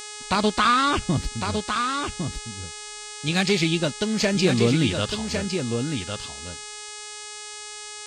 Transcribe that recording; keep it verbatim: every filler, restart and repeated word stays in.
打都打了，打都打了。你看，这是一个登山界伦理的讨论。登山界伦理的讨论。